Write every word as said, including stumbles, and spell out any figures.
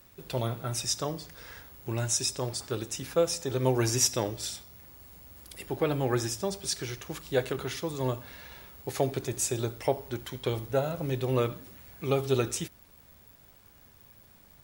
ton insistance, ou l'insistance de Latifa, c'était le mot résistance. Et pourquoi le mot résistance? Parce que je trouve qu'il y a quelque chose dans le... Au fond, peut-être c'est le propre de toute œuvre d'art, mais dans le, l'œuvre de Latifa,